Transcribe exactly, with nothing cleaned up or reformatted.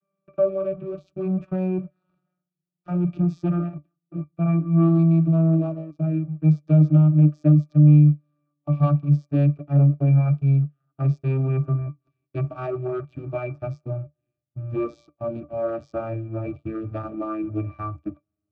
If I want to do a swing trade, I would consider it, but I really need lower levels. I, this does not make sense to me. A hockey stick, I don't play hockey, I stay away from it. If I were to buy Tesla, this on the R S I right here, that line would have to